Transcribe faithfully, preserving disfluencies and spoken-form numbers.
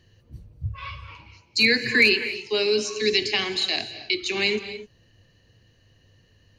Deer Creek flows through the township. It joins